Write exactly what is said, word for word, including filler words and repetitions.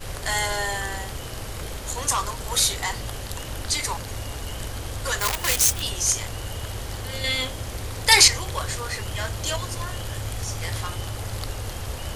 呃，红枣能补血，这种可能会细一些。嗯，但是如果说是比较刁钻的那些方法。